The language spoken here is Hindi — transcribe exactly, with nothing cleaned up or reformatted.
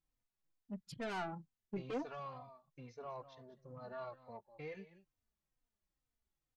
अच्छा, ठीक है। तीसरा तीसरा ऑप्शन है तुम्हारा कॉकटेल।